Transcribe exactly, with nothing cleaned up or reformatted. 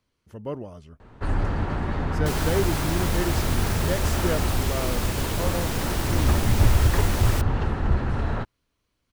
For Budweiser. It says David communicated some next steps with our internal team.